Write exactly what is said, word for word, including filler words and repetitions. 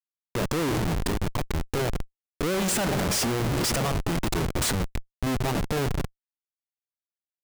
はどういうものというかというと、同意された仕様に従っていくというものと、